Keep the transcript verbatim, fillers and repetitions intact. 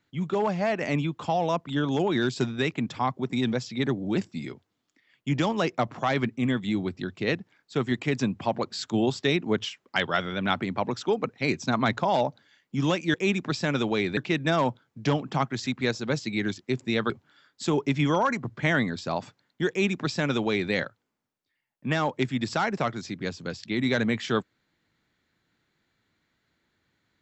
you go ahead and you call up your lawyer so that they can talk with the investigator with you. You don't like a private interview with your kid. So if your kid's in public school state, which I'd rather them not be in public school, but hey, it's not my call. You let your eighty percent of the way their kid know, don't talk to C P S investigators if they ever. So if you're already preparing yourself, you're eighty percent of the way there. Now, if you decide to talk to the C P S investigator, you got to make sure